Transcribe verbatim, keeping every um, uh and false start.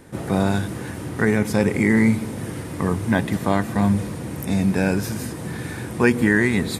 Uh, right outside of Erie, or not too far from, and uh, this is Lake Erie. It's